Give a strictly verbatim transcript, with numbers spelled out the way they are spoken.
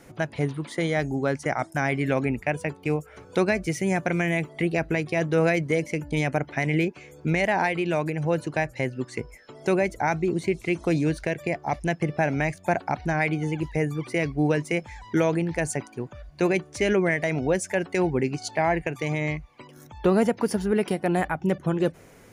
अपना फेसबुक से या गूगल से अपना आईडी लॉगिन कर सकते हो। तो गाइस जैसे यहाँ पर मैंने एक ट्रिक अप्लाई किया, तो गाइस देख सकते हो यहाँ पर फाइनली मेरा आईडी लॉगिन हो चुका है फेसबुक से। तो गाइस आप भी उसी ट्रिक को यूज़ करके अपना फ्री फायर मैक्स पर अपना आईडी जैसे कि फेसबुक से या गूगल से लॉगिन कर सकते हो। तो गाइस चलो बिना टाइम वेस्ट करते हो वीडियो की स्टार्ट करते हैं। तो गाइस आपको सबसे पहले क्या करना है, अपने फ़ोन के